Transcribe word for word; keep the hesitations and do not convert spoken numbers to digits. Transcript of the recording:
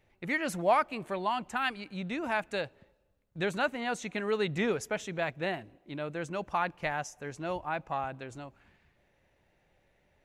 If you're just walking for a long time, you, you do have to, there's nothing else you can really do, especially back then. You know, there's no podcast, there's no iPod, there's no,